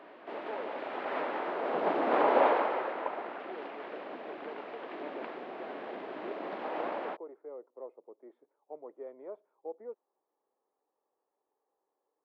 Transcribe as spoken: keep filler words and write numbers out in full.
Κορυφαίο εκπρόσωπο της ομογένειας, ο οποίος